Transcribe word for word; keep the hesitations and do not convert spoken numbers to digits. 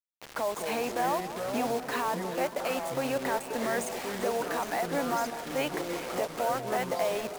called Haybell. You will cut Pet Aids for your customers. They will come every month, pick the pork Pet Aid